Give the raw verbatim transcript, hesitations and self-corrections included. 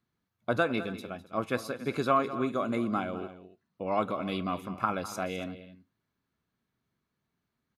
I don't need them today. I was just because I we got an email, or I got an email from Palace saying